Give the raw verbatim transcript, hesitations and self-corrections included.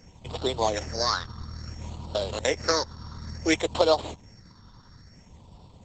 between while you're flying. Alright, so we could put off